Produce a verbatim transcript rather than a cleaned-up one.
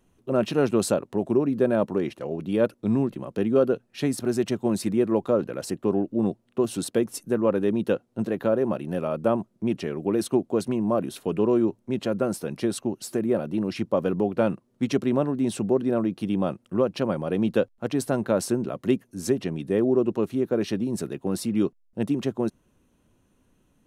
În același dosar, procurorii D N A Ploiești au audiat, în ultima perioadă, șaisprezece consilieri locali de la sectorul unu, toți suspecți de luare de mită, între care Marinela Adam, Mircea Iorgulescu, Cosmin Marius Fodoroiu, Mircea Dan Stăncescu, Steriana Dinu și Pavel Bogdan. Viceprimarul din subordinea lui Chiriman lua cea mai mare mită, acesta încasând la plic zece mii de euro după fiecare ședință de consiliu, în timp ce